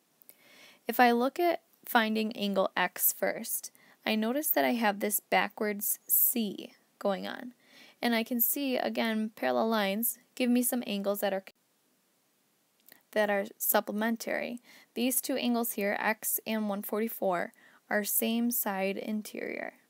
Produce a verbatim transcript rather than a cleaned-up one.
If I look at finding angle x first, I notice that I have this backwards C going on. And I can see, again, parallel lines give me some angles that are that are supplementary. These two angles here, x and one forty-four, are same side interior.